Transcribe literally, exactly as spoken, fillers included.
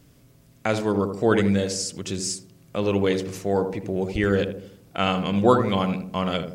as we're recording this, which is a little ways before people will hear it, um, I'm working on, on a